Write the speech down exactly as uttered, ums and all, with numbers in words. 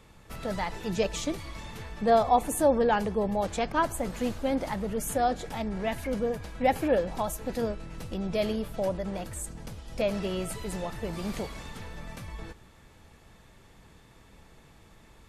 After that ejection, the officer will undergo more checkups and treatment at the Research and Referral, Referral Hospital in Delhi for the next ten days is what we're being told.